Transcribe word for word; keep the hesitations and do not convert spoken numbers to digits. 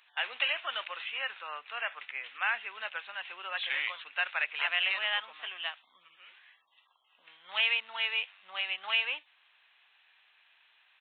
¿Algún teléfono, por cierto, doctora? Porque más de una persona seguro va a querer sí. consultar para que le... A ver, le voy a dar un, un celular. Uh-huh. nueve nueve nueve nueve